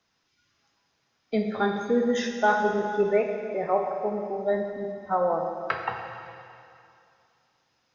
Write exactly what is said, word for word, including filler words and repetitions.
Im französischsprachigen Quebec der Hauptkonkurrenten Tower.